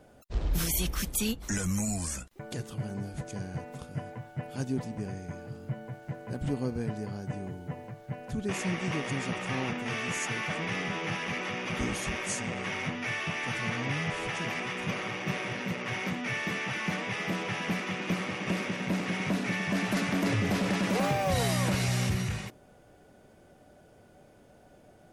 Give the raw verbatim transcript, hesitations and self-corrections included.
Vous écoutez le Move quatre-vingt-neuf virgule quatre, Radio Libéraire, la plus rebelle des radios. Tous les samedis de quinze heures trente à dix-sept heures, deux soutiens, quatre-vingt-neuf virgule quatre.